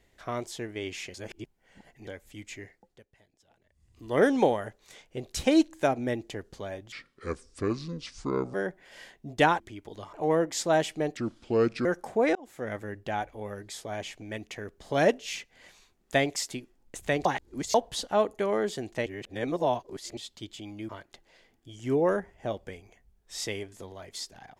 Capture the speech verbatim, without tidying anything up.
conservation, and our future depends on it. Learn more and take the Mentor Pledge at pheasants forever dot people dot org slash mentor pledge or quail forever dot org slash mentor pledge. Thanks to thank helps outdoors and thank you Nimalaw teaching new hunt. You're helping save the lifestyle.